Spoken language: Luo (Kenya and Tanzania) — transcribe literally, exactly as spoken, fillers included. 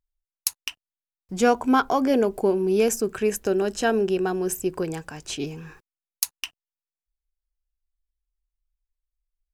Jok ma ogeno kuom Yesu Kristo nocham ngima mosiko nyaka chieng'.